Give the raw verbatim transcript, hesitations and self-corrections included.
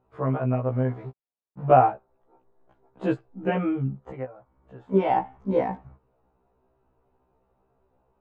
from another movie. But just them together. Just yeah, yeah.